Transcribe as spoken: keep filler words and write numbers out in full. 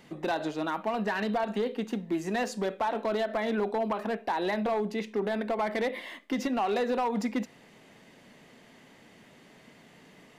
मुद्रा योजना आपण जानि पारथिए किछि बिजनेस व्यापार करिया पई लोकन पाखरे टैलेंट रहउची स्टूडेंट के पाखरे किछि नॉलेज रहउची कि